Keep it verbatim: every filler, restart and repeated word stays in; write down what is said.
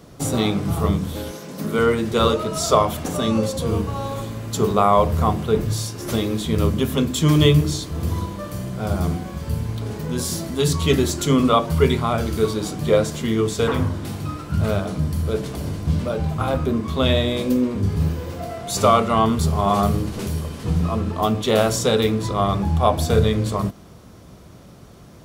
Thing from very delicate, soft things to to loud, complex things. You know, different tunings. Um, this this kit is tuned up pretty high because it's a jazz trio setting. Um, but but I've been playing star drums on on on jazz settings, on pop settings, on